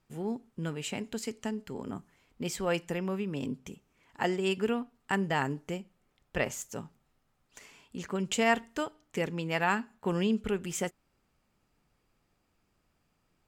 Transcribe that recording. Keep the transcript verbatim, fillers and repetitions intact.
V novecentosettantuno, nei suoi tre movimenti, allegro, andante, presto. Il concerto terminerà con un'improvvisazione